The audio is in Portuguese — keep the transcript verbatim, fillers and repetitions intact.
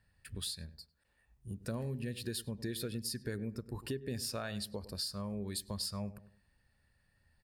por cento. Então, diante desse contexto, a gente se pergunta por que pensar em exportação ou expansão.